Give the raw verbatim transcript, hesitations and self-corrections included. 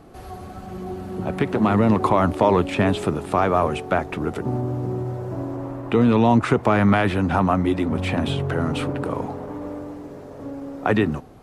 I picked up my rental car and followed Chance for the five hours back to Riverton. During the long trip, I imagined how my meeting with Chance's parents would go. I didn't know